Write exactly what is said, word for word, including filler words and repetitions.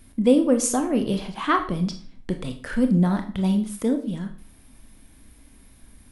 They were sorry it had happened, but they could not blame Sylvia.